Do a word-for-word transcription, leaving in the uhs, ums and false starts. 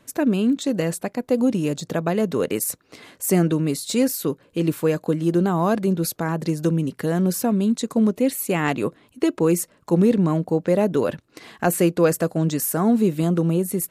justamente desta categoria de trabalhadores. Sendo um mestiço, ele foi acolhido na Ordem dos Padres Dominicanos somente como terciário e depois como irmão cooperador. Aceitou esta condição vivendo uma existência